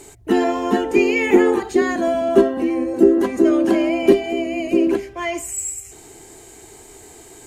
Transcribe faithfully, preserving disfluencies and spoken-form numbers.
Oh dear, how much I love you. Please don't take my